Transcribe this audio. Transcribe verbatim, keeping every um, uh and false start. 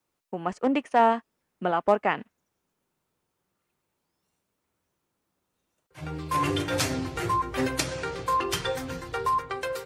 Humas Undiksa melaporkan.